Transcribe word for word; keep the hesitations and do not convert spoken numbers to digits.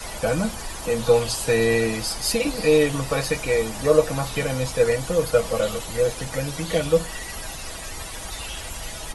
mexicana. Entonces, sí, eh, me parece que yo lo que más quiero en este evento, o sea, para lo que yo estoy planificando,